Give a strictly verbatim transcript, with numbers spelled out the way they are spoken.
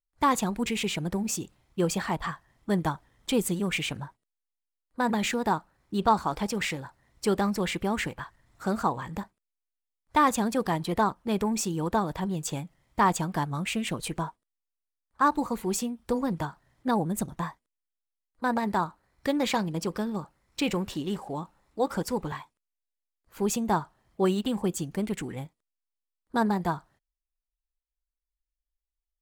大强不知是什么东西，有些害怕，问道：“这次又是什么？”慢慢说道：“你抱好它就是了，就当做是标水吧，很好玩的。”大强就感觉到那东西游到了他面前，大强赶忙伸手去抱。阿布和福星都问道：“那我们怎么办？”慢慢道：“跟得上你们就跟了，这种体力活我可做不来。”福星道：“我一定会紧跟着主人。”慢慢道：